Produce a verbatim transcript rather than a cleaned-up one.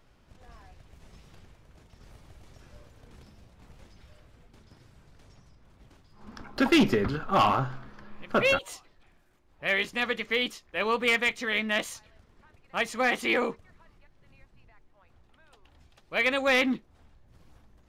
Defeated? Ah. Defeat? There is never defeat. There will be a victory in this. I swear to you. We're gonna win.